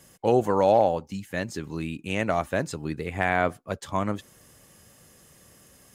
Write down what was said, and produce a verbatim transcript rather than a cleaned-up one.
overall, defensively and offensively, they have a ton of